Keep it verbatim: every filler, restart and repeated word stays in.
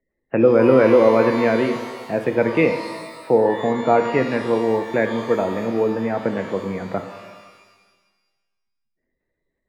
Hello hello hello आवाज़ नहीं आ रही, ऐसे करके फो, फ़ोन काट के नेटवर्क वो फ्लाइट मोड पर डाल देंगे, बोल देंगे यहाँ पर नेटवर्क नहीं आता।